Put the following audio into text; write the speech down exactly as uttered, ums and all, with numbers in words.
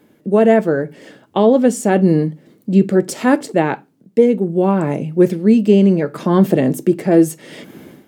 whatever, all of a sudden you protect that big why with regaining your confidence because